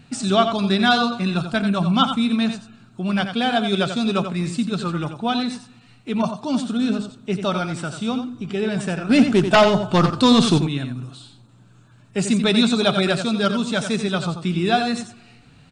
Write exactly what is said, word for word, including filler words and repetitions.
lo ha condenado en los términos más firmes como una clara violación de los principios sobre los cuales hemos construido esta organización y que deben ser respetados por todos sus miembros. Es imperioso que la Federación de Rusia cese las hostilidades